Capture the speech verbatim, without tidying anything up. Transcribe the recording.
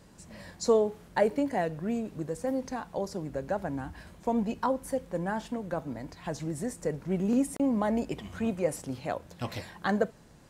So I think I agree with the Senator, also with the Governor. From the outset, the national government has resisted releasing money it previously held. Okay. And the